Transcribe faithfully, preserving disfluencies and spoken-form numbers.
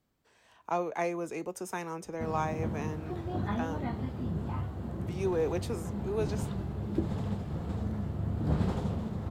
I, I was able to sign on to their live and um, view it, which was, it was just